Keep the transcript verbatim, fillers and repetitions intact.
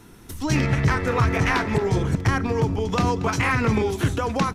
Fleet acting like an admiral, admirable though, but animals don't walk.